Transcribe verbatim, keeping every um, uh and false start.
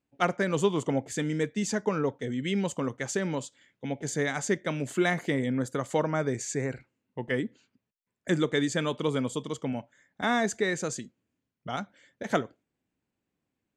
parte de nosotros, como que se mimetiza con lo que vivimos, con lo que hacemos, como que se hace camuflaje en nuestra forma de ser, ¿ok? Es lo que dicen otros de nosotros como, ah, es que es así, ¿va? Déjalo.